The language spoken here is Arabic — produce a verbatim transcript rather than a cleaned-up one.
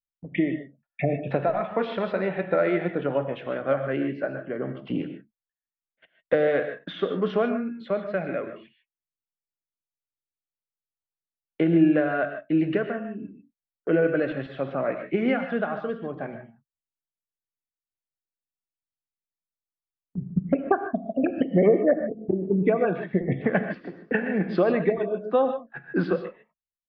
اوكي. انت تعال نخش مثلا اي حته اي حته جغرافيا شويه، طيب احنا ايه سالنا في العلوم كتير. آه سو- بص، سؤال سؤال سهل قوي. الجبل، ولا بلاش، مش سؤال صعب عليك. ايه هي عاصمه عاصمه موريتانيا؟ الجبل. سؤال الجبل يا اسطى.